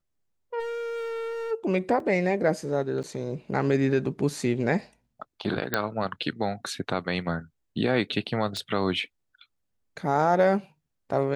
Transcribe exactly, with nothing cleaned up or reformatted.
Comigo tá bem, né? Graças a Deus, assim, na medida do possível, né? Que legal, mano. Que bom que você tá bem, mano. E aí, o que que mandas pra hoje? Cara, tava